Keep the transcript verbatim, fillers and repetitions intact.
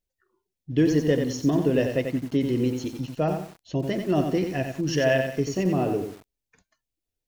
Deux établissements de la Faculté des métiers I F A sont implantés à Fougères et Saint-Malo.